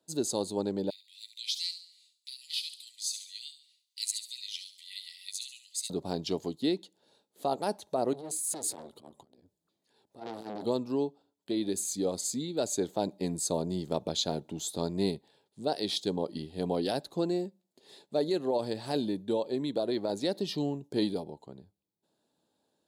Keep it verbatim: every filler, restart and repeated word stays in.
عضو سازمان ملل هزار و نهصد و پنجاه و یک فقط برای سه سال کار کنه. پناهندگان رو غیر سیاسی و صرفاً انسانی و بشردوستانه و اجتماعی حمایت کنه و یه راه حل دائمی برای وضعیتشون پیدا بکنه.